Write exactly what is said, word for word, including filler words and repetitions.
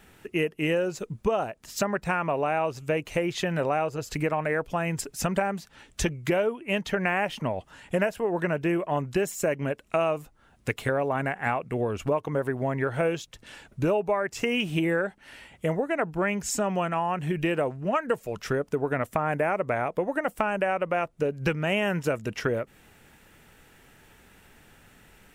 It is, but summertime allows vacation, allows us to get on airplanes, sometimes to go international. And that's what we're going to do on this segment of the Carolina Outdoors. Welcome, everyone. Your host, Bill Bartee here. And we're going to bring someone on who did a wonderful trip that we're going to find out about, but we're going to find out about the demands of the trip.